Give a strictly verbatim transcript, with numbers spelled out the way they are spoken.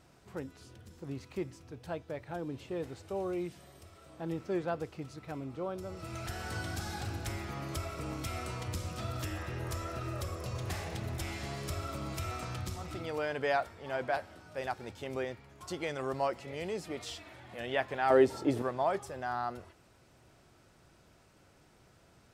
prints for these kids to take back home and share the stories and enthuse other kids to come and join them. One thing you learn about, you know, about being up in the Kimberley, particularly in the remote communities, which, you know, Yakanarra is, is remote, and um,